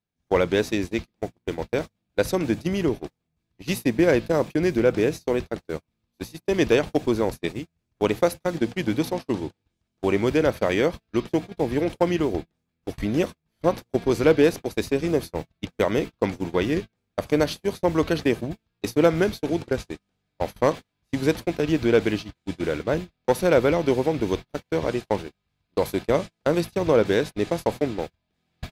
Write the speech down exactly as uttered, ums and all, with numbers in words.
Pour l'A B S et les équipements complémentaires, la somme de dix mille euros. J C B a été un pionnier de l'A B S sur les tracteurs. Ce système est d'ailleurs proposé en série pour les fast track de plus de deux cents chevaux. Pour les modèles inférieurs, l'option coûte environ trois mille euros. Pour finir, Fint propose l'A B S pour ses séries neuf cents. Il permet, comme vous le voyez, un freinage sûr sans blocage des roues, et cela même sur route glacée. Enfin, si vous êtes frontalier de la Belgique ou de l'Allemagne, pensez à la valeur de revente de votre tracteur à l'étranger. Dans ce cas, investir dans l'A B S n'est pas sans fondement.